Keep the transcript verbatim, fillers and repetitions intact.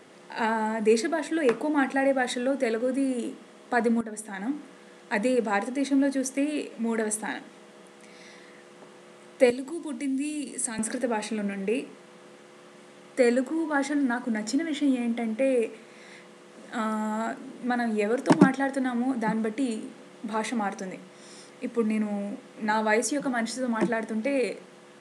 దేశ భాషలో ఎక్కువ మాట్లాడే భాషల్లో తెలుగుది పదమూడవ స్థానం. అదే భారతదేశంలో చూస్తే మూడవ స్థానం. తెలుగు పుట్టింది సంస్కృత భాషలో నుండి. తెలుగు భాషలో నాకు నచ్చిన విషయం ఏంటంటే మనం ఎవరితో మాట్లాడుతున్నామో దాన్ని బట్టి భాష మారుతుంది. ఇప్పుడు నేను నా వయసు యొక్క మనిషితో మాట్లాడుతుంటే